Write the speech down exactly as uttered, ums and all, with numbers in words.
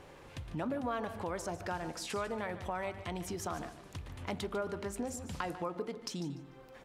Number one, of course, I've got an extraordinary partner, and it's Susanna. And to grow the business, I work with a team.